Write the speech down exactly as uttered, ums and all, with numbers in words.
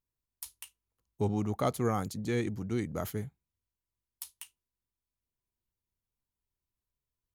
Òbùdó Cattle Ranch jẹ́ ibùdó ìgbafẹ́.